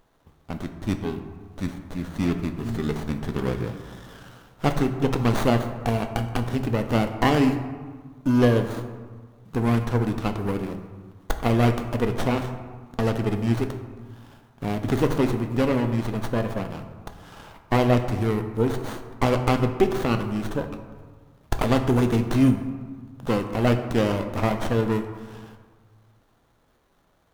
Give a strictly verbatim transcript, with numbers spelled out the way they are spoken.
And do people, do, do you feel people still listening to the radio? I have to look at myself uh, and, and think about that. I love the Ryan Tubridy type of radio. I like a bit of chat, I like a bit of music, uh, because let's face it, we can get our own music on Spotify now. I like to hear voices. I, I'm a big fan of News Talk. I like the way they do. The, I like uh, the hard shoulder.